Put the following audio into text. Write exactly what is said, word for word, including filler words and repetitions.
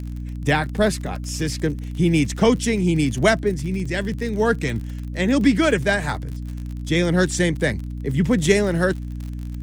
Dak Prescott, system, he needs coaching, he needs weapons, he needs everything working, and he'll be good if that happens. Jalen Hurts, same thing. If you put Jalen Hurts